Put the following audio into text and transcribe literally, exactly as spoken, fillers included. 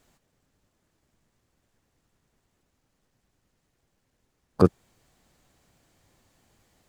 كنت